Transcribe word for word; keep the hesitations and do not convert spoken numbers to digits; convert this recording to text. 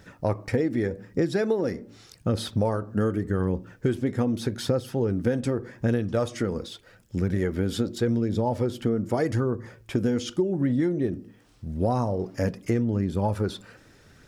Octavia is Emily, a smart, nerdy girl who's become a successful inventor and industrialist. Lydia visits Emily's office to invite her to their school reunion. While at Emily's office,